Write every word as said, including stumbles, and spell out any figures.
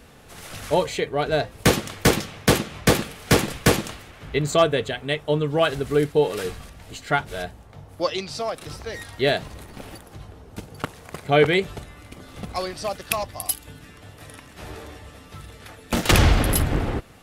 Oh, shit, right there. Inside there, Jack. Nick, on the right of the blue portal is. He's trapped there. What, inside this thing? Yeah. Kobe? Oh, inside the car park?